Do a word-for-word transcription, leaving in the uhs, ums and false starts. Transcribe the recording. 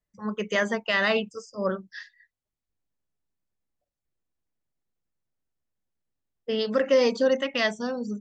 como que te vas a quedar ahí tú solo. Sí, porque de hecho ahorita que ya sabemos